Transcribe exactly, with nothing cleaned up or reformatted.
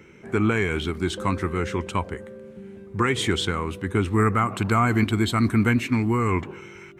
The layers of this controversial topic. Brace yourselves, because we're about to dive into this unconventional world